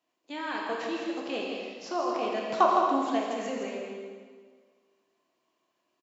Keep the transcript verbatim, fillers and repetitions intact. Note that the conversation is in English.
Yeah, got three. fl- Okay, so okay, the top two flags is it red?